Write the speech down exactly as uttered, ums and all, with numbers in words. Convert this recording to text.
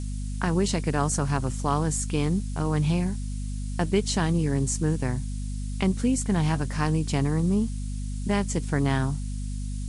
I wish I could also have a flawless skin, oh and hair? A bit shinier and smoother. And please can I have a Kylie Jenner in me? That's it for now.